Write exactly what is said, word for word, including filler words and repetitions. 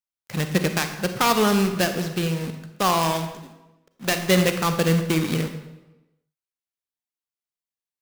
kind of took it back to the problem that was being solved, that then the competency, you know,